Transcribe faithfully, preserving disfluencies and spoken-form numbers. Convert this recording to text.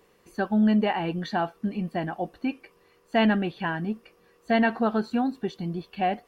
Verbesserungen der Eigenschaften in seiner Optik, seiner Mechanik, seiner Korrosionsbeständigkeit